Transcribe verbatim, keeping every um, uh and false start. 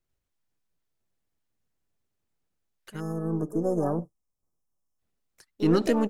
Caramba, que legal. E não tem muito